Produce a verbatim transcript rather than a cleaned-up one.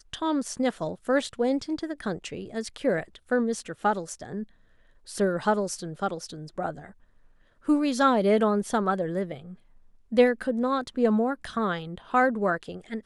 Tom Sniffle first went into the country as curate for Mister Fuddleston, Sir Huddleston Fuddleston's brother, who resided on some other living. There could not be a more kind, hard-working, and